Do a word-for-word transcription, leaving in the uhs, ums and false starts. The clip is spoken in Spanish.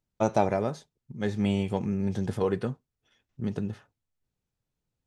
Patatas bravas es mi, co- mi intento favorito. Mi intento.